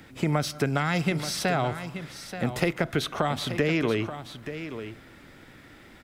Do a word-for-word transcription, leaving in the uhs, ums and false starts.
He must deny himself and take up his cross daily